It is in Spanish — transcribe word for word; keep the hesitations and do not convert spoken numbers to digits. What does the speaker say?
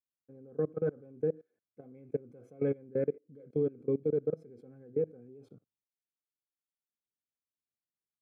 vendiendo ropa, de repente también te, te sale vender tú el producto que tú haces, que son las galletas y eso.